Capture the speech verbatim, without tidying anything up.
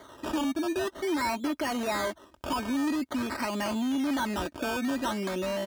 सानफ्रोमबो फुङाव बेकारियाव थाजिम रुटि खावनायनि मोनामनायखौ मोजां मोनो।